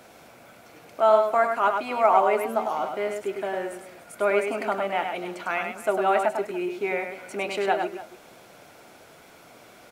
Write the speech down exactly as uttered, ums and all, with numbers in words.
Well, for copy, we're always in the office because stories can come in at any time, so we always have to be here to make sure that we